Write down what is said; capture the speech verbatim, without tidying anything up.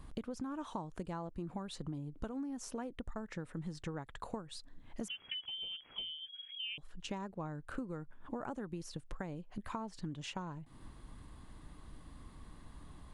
It was not a halt the galloping horse had made, but only a slight departure from his direct course, as wolf, jaguar, cougar, or other beast of prey had caused him to shy.